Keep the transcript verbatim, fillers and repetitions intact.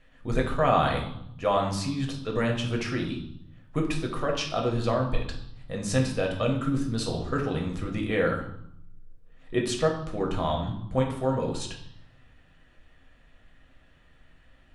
With a cry, John seized the branch of a tree, whipped the crutch out of his armpit, and sent that uncouth missile hurtling through the air. It struck poor Tom, point foremost,